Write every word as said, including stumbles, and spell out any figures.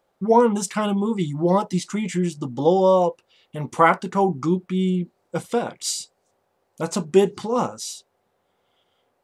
want this kind of movie. You want these creatures to blow up and practical goopy effects. That's a big plus.